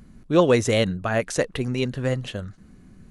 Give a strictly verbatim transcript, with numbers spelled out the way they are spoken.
We always end by accepting the intervention.